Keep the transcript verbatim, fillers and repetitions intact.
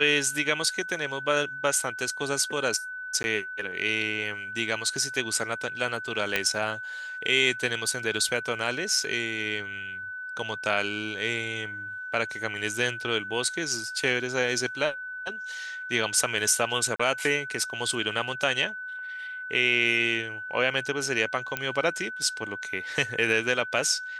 Pues digamos que tenemos ba- bastantes cosas por hacer. Em, digamos que si te gusta la, ta- la naturaleza, eh, tenemos senderos peatonales, em, como tal, em, para que camines dentro del bosque. Es chévere ese, ese plan. Digamos, también está Monserrate, que es como subir una montaña. Eh, obviamente, pues sería pan comido para ti, pues por lo que eres de La Paz.